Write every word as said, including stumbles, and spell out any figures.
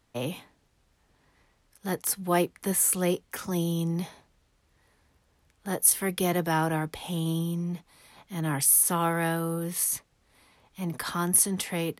Okay. Let's wipe the slate clean. Let's forget about our pain and our sorrows and concentrate